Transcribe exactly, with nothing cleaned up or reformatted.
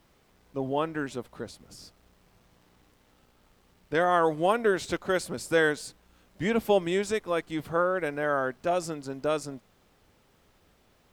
the wonders of Christmas. There are wonders to Christmas. There's beautiful music like you've heard, and there are dozens and dozens